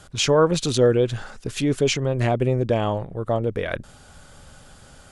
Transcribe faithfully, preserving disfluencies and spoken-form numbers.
The shore was deserted. The few fishermen inhabiting the down were gone to bed.